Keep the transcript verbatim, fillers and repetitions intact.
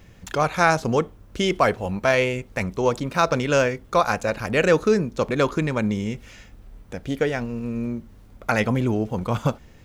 ก็ถ้าสมมติพี่ปล่อยผมไปแต่งตัวกินข้าวตอนนี้เลยก็อาจจะถ่ายได้เร็วขึ้นจบได้เร็วขึ้นในวันนี้แต่พี่ก็ยังอะไรก็ไม่รู้ผมก็